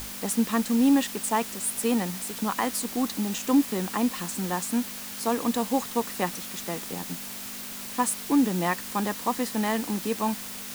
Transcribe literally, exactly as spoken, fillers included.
dessen pantomimisch gezeigte Szenen sich nur allzu gut in den Stummfilm einpassen lassen, soll unter Hochdruck fertiggestellt werden. Fast unbemerkt von der professionellen Umgebung